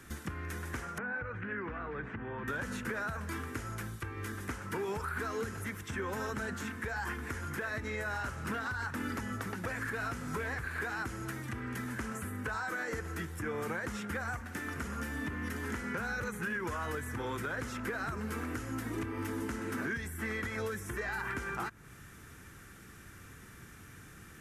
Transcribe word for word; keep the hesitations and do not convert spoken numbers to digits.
Разливалась водочка, охала девчоночка, да не одна. Бэха, бэха, старая пятерочка. Разливалась водочка, веселилась.